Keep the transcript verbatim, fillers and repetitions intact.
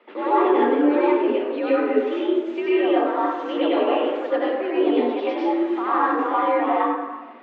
Flying a new nephew, your boutique studio plus suite awaits with a premium kitchen, spa, and cider bath.